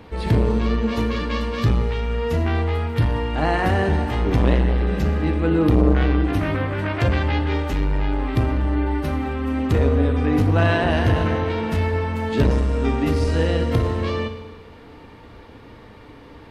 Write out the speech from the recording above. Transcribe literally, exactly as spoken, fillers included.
And when it blew, everything glad just to be said.